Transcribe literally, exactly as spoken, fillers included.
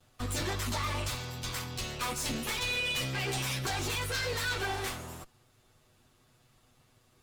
To look right at you, baby, but here's my number.